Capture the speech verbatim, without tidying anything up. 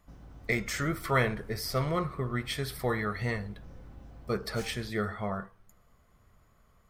A true friend is someone who reaches for your hand, but touches your heart.